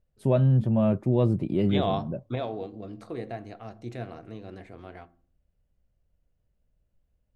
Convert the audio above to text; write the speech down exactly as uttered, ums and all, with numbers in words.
钻什么桌子底下没有去什么的。没有，我我们特别淡定啊，地震了，那个那什么，然后